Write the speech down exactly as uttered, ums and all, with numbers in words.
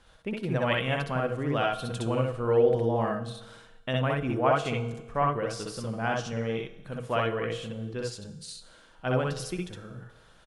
thinking that my aunt might have relapsed into one of her old alarms and might be watching the progress of some imaginary conflagration in the distance. I went to speak to her.